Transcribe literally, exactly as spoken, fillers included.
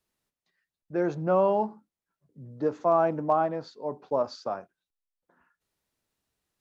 there's no defined minus or plus sign.